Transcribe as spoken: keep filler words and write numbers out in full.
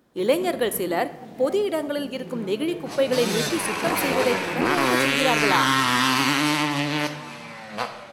இளைஞர்கள் சிலர் பொது இடங்களில் இருக்கும் நெகிழி குப்பைகளை நீக்கி சுத்தம் செய்வதை கடமையாக செய்கிறார்களா?